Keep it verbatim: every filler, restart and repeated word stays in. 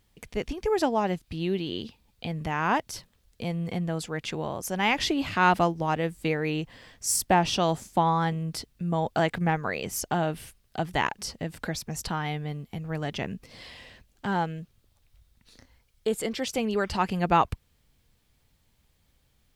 I think there was a lot of beauty in that, in, in those rituals. And I actually have a lot of very special, fond, mo- like memories of, of that, of Christmas time and, and religion. Um, it's interesting you were talking about